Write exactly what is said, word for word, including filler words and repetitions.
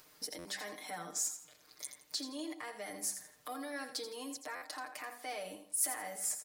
in Trent Hills. Janine Evans, owner of Janine's Back Talk Cafe, says,